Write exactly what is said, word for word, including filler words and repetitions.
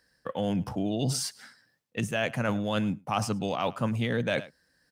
own pools. Is that kind of one possible outcome here that